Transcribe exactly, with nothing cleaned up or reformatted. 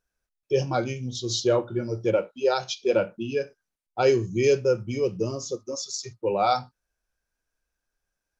termalismo social, crinoterapia, arte-terapia, ayurveda, biodança, dança circular,